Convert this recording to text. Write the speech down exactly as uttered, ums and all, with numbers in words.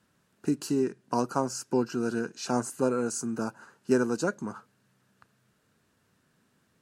Peki Balkan sporcuları şanslılar arasında yer alacak mı?